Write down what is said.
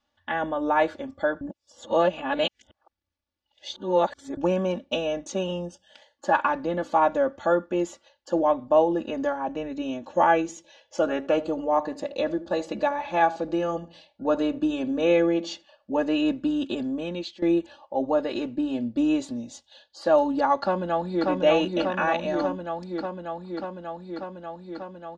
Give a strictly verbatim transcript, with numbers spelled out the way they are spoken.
I am a life and purpose women and teens to identify their purpose, to walk boldly in their identity in Christ, so that they can walk into every place that God has for them, whether it be in marriage, whether it be in ministry, or whether it be in business. So y'all coming on here coming today, on here, and I am coming on here, coming on here, coming on here, coming on here, coming on here.